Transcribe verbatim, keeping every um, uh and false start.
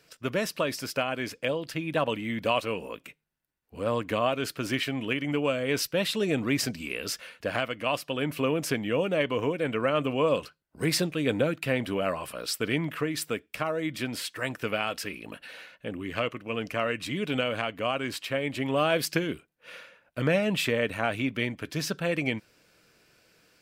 The best place to start is L T W dot org. Well, God is positioned leading the way, especially in recent years, to have a gospel influence in your neighbourhood and around the world. Recently, a note came to our office that increased the courage and strength of our team, and we hope it will encourage you to know how God is changing lives too. A man shared how he'd been participating in